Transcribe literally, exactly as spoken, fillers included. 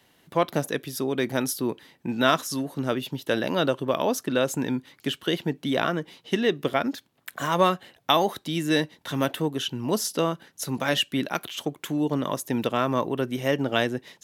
Podcast-Episode kannst du nachsuchen, habe ich mich da länger darüber ausgelassen im Gespräch mit Diane Hillebrand. Aber auch diese dramaturgischen Muster, zum Beispiel Aktstrukturen aus dem Drama oder die Heldenreise,